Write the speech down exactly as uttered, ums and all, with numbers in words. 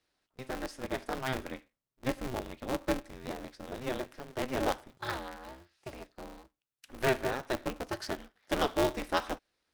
Ήταν στις δεκαεπτά Νοέμβρη. Δεν θυμόμαι και εγώ πέμπτη διάλεξα, δηλαδή διαλέξαμε τα ίδια λάθη. Α, τελικό. Βέβαια, τα υπόλοιπα τα ξέρω. Θέλω να πω ότι θα είχα